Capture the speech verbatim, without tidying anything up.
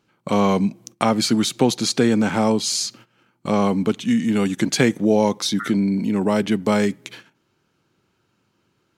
Um, obviously, we're supposed to stay in the house, um, but you you know you can take walks, you can you know ride your bike.